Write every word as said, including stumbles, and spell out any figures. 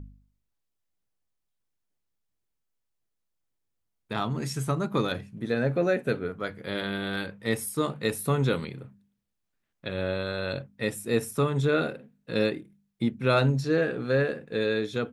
Ya ama işte sana kolay. Bilene kolay tabii. Bak eee Eston, Estonca mıydı? Eee Es- Estonca, eee İbranice ve eee